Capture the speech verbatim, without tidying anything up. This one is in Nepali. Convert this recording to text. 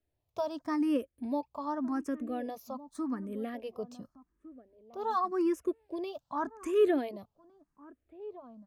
तरिकाले म कर बचत गर्न सक्छु भन्ने लागेको थियो, तर अब यसको कुनै अर्थै रहेन।